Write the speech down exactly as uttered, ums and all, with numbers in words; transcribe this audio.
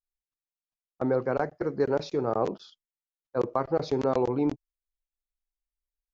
Amb el caràcter de nacionals, el Parc Nacional Olímpic